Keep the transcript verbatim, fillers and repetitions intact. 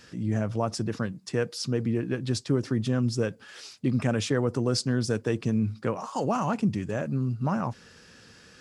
You have lots of different tips, maybe just two or three gems that you can kind of share with the listeners that they can go, oh, wow, I can do that in my office.